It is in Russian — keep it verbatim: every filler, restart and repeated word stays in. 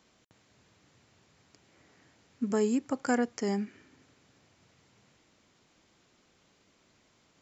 бои по карате